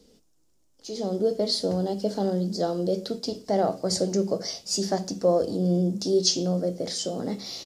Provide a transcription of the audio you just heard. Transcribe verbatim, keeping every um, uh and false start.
Ci sono due persone che fanno gli zombie, tutti, però questo gioco si fa tipo in dieci nove persone